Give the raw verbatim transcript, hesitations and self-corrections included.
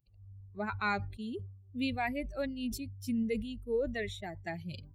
वह आपकी विवाहित और निजी जिंदगी को दर्शाता है।